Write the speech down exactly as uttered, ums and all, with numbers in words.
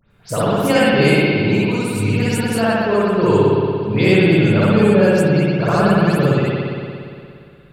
సమస్య అంటే నీకు సీరియస్నెస్ లేకపోవడంతో నేను నిన్ను నమ్మి ఉండాల్సింది కాదనిపిస్తోంది.